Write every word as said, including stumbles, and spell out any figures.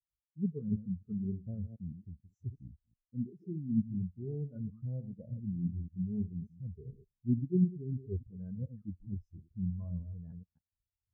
Liberated from the embarrassment of the city and issuing into the broad and crowded avenues of the northern suburb, we begin to enter upon our natural pace of ten miles an hour.